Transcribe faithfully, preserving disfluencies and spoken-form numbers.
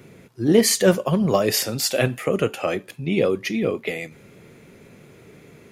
List of unlicensed and prototype Neo Geo games.